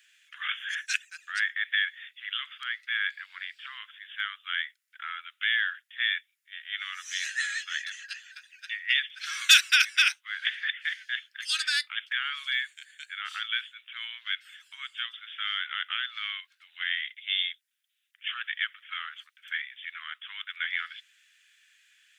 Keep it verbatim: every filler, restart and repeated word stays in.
process, right? And then he looks like that, and when he talks, he sounds like uh, the bear, Ted. You, you know what I mean? It's like it's, it is tough, you know, but I dial in, and I, I listen to him, and all jokes aside, I, I love the way he tried to empathize with the fans. You know, I told him that he understood.